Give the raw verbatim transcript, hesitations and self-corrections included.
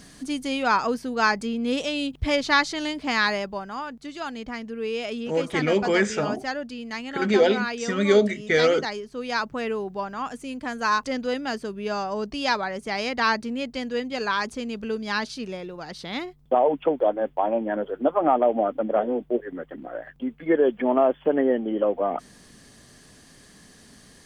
ကြီးကျေးရွာအုပ်စုကဒီနေအိမ်ဖယ်ရှားရှင်းလင်းခံရတယ်ပေါ့နော်ကျူးကျော်နေထိုင်သူတွေရဲ့အရေးကိစ္စနဲ့ပတ်သက်ပြီးတော့ဆရာတို့ဒီနိုင်ငံတော်သမ္မတရုံးတို့ဒီတိုင်းဒေသကြီးအစိုးရအဖွဲ့တို့ပေါ့နော်အစီရင်ခံစာတင်သွင်းမယ်ဆိုပြီးတော့ဟိုသိရပါတယ်ဆရာရဲ့ဒါဒီနေ့တင်သွင်းပြလာအခြေအနေဘယ်လိုများရှိလဲလို့ပါရှင်စာအုပ်ချုပ်တာနဲ့ဘာနဲ့ညာလို့ဆိုနှစ်ပတ်ငါလောက်မှသမ္မတရုံးပို့ပေးမယ်တင်ပါတယ်ဒီပြီးခဲ့တဲ့ဇွန်လဆယ်နှစ်ရက်နေ့လောက်က